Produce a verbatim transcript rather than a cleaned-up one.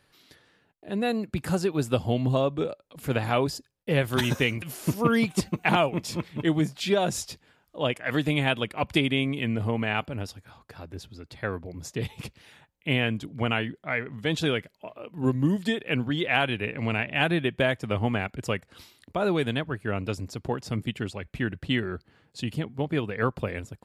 And then because it was the home hub for the house, everything freaked out. It was just like everything had like updating in the home app. And I was like, oh God, this was a terrible mistake. And when I, I eventually like uh, removed it and re-added it, and when I added it back to the home app, it's like, by the way, the network you're on doesn't support some features like peer-to-peer, so you can't won't be able to AirPlay. And it's like,